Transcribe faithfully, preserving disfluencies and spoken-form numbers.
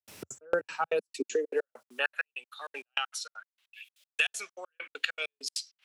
the third highest contributor of methane and carbon dioxide. That's important because